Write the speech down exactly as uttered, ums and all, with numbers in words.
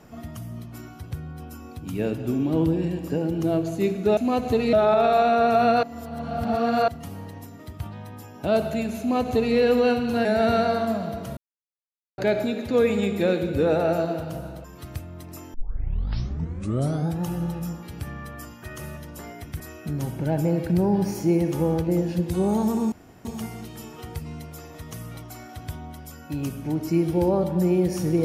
Я думал, это навсегда, смотря, а ты смотрела на меня, как никто и никогда. Да, но промелькнул всего лишь год, и путеводный свет